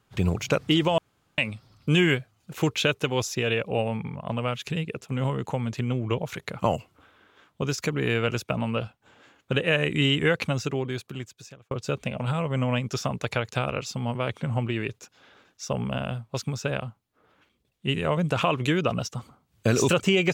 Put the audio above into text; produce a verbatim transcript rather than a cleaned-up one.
Martin Nordstedt. I varning. Nu fortsätter vår serie om andra världskriget. Och nu har vi kommit till Nordafrika. Ja. Och det ska bli väldigt spännande. För det är, i öknen så råder just lite speciella förutsättningar. Och här har vi några intressanta karaktärer som har verkligen har blivit som, eh, vad ska man säga, jag vet inte, halvgudar nästan. Eller upp, strategiska